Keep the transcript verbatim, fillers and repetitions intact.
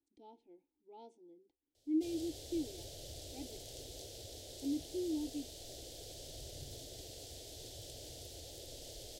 daughter, Rosalind, remained with Celia, Frederick's, and the two loved each other.